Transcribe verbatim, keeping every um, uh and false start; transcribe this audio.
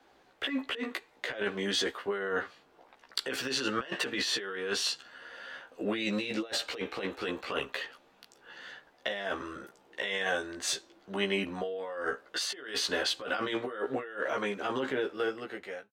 plink plink kind of music, where if this is meant to be serious, we need less plink plink plink plink. Um, and we need more seriousness. But I mean, we're, we're, I mean, I'm looking at, look again.